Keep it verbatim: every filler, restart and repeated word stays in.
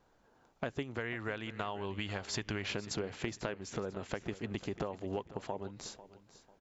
I think very rarely now will we have situations where FaceTime is still an effective indicator of work performance.